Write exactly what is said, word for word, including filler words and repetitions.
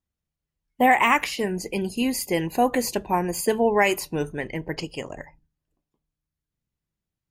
Their actions in Houston focused upon the civil rights movement in particular.